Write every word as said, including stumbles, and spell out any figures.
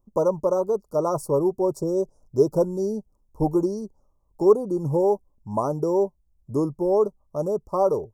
પરંપરાગત કલા સ્વરૂપો છે દેખન્ની, ફુગડી, કોરિડિન્હો, માંડો, દુલપોડ અને ફાડો.